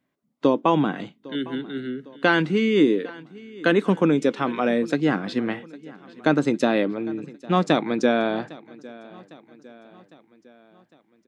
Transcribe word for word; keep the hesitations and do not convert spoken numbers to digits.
ตัวเป้าหมายการที่การที่คนคนนึงจะทำอะไรสักอย่างใช่ไหมการตัดสินใจอ่ะมันนอกจากมันจะ